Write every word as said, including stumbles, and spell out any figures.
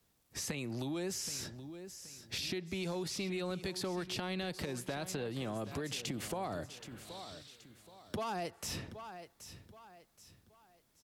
Saint Louis, Saint Louis should be hosting the Olympics over China because that's a you know a bridge too far. But